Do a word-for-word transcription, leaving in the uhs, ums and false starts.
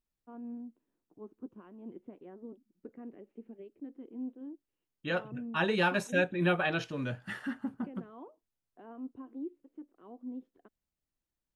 Großbritannien ist ja eher so bekannt als die verregnete Insel. Ja, ähm, alle Jahreszeiten innerhalb einer Stunde. Genau. Ähm, Paris ist jetzt auch nicht